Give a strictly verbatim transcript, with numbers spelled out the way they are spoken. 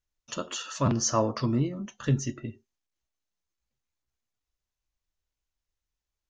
Stadt von São Tomé und Príncipe.